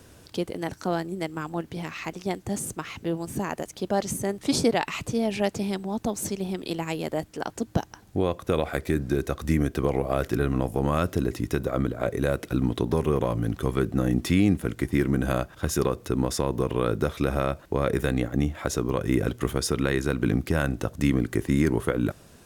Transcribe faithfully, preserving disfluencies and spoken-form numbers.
أكد أن القوانين المعمول بها حاليا تسمح بمساعدة كبار السن في شراء احتياجاتهم وتوصيلهم إلى عيادات الأطباء. واقترح كيد تقديم التبرعات إلى المنظمات التي تدعم العائلات المتضررة من كوفيد تسعة عشر، فالكثير منها خسرت مصادر دخلها، وإذا يعني حسب رأي البروفيسور لا يزال بالإمكان تقديم الكثير وفعل